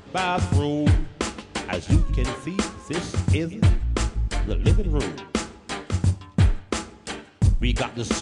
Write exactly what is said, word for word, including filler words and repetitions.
bathroom. As you can see, this is the living room. We got the